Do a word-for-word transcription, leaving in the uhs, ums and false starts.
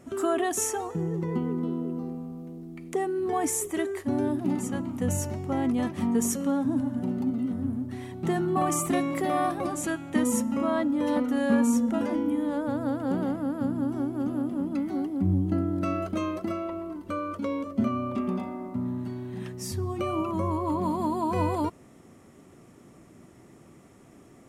Coração, demonstra casa de Espanha, de Espanha. Demonstra casa de Espanha, de Espanha. Sonho.